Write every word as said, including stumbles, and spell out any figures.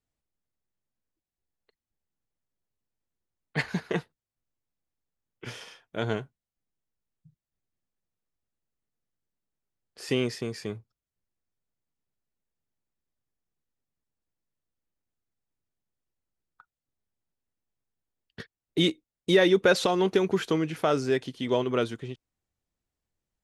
Aham. Sim, sim, sim. E, e aí o pessoal não tem um costume de fazer aqui, que igual no Brasil, que a gente